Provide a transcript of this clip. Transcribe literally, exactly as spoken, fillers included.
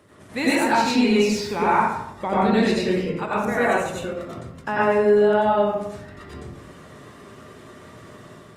This actually lays flat, but I'm going to choke it. I'm afraid I'll choke. I love